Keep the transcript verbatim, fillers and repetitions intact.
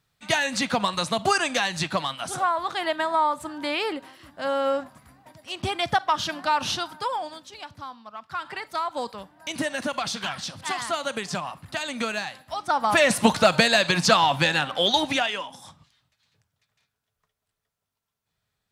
Gəlinci komandasına. Buyurun gəlinci komandası. Sıralıq eləmək lazım deyil. Ee, internetə başım qarışıbdı, onun üçün yatanmıram. Konkret cavab odur. İnternetə başı qarışıb. Çox sadə bir cavab. Gəlin görək. O cavab. Facebookda belə bir cavab verən olub ya yox?